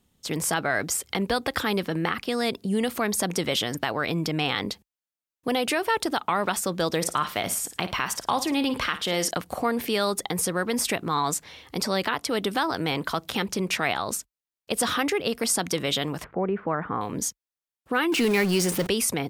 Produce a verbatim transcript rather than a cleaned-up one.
in suburbs and built the kind of immaculate, uniform subdivisions that were in demand. When I drove out to the R. Russell Builders office, I passed alternating patches of cornfields and suburban strip malls until I got to a development called Campton Trails. It's a hundred-acre subdivision with forty-four homes. Ron Junior uses the basement